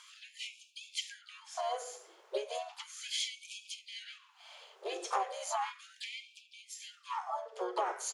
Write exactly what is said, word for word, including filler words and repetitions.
users within precision engineering, which are designing and producing their own products.